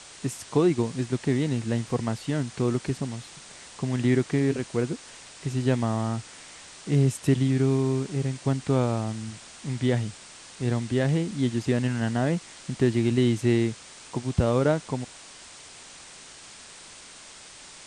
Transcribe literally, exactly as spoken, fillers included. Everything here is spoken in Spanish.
Es código, es lo que viene, la información, todo lo que somos. Como un libro que recuerdo que se llamaba, este libro era en cuanto a mm, un viaje. Era un viaje y ellos iban en una nave, entonces llega y le dice, computadora, como